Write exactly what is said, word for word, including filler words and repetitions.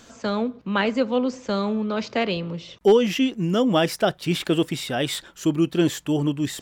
mais evolução nós teremos. Hoje não há estatísticas oficiais sobre o transtorno do espectro